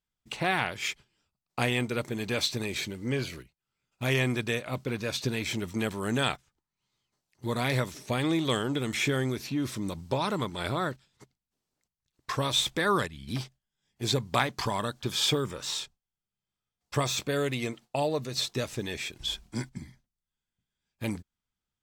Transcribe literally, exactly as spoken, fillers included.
cash, I ended up in a destination of misery. I ended up at a destination of never enough. What I have finally learned, and I'm sharing with you from the bottom of my heart, prosperity is a byproduct of service. Prosperity in all of its definitions. And